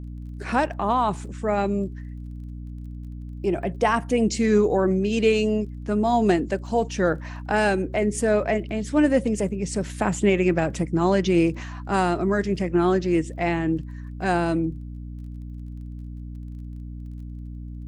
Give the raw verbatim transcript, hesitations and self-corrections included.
cut off from, you know, adapting to or meeting the moment, the culture. Um, and so, and, and it's one of the things I think is so fascinating about technology, uh, emerging technologies, and um,